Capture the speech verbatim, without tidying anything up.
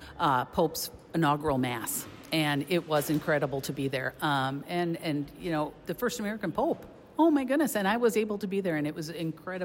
uh, Pope's inaugural Mass, and it was incredible to be there. Um, and, and, you know, the first American Pope. Oh, my goodness. And I was able to be there, and it was incredible.